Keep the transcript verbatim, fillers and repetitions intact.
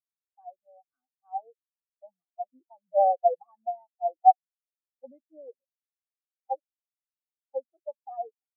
ไปโทรหาเขาไปหาเขาที่คอนโดไปบ้านแม่เขาก็เขาไม่พูดเขาเขาก็จะไป